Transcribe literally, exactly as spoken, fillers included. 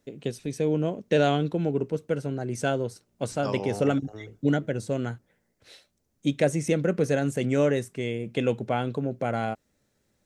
que que es Fice uno, te daban como grupos personalizados, o sea, de que Oh, solamente una persona. Y casi siempre pues eran señores que, que lo ocupaban como para